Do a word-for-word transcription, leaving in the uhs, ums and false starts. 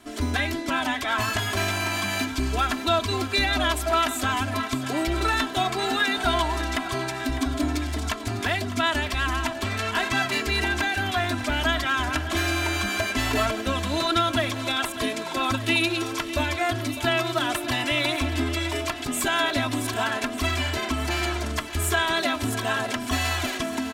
ven para acá. Cuando tú quieras pasar un rato bueno, ven para acá. Ay, papi, mira, pero ven para acá. Cuando tú no tengas quien por ti pague tus deudas, nene, sale a buscar, sale a buscar.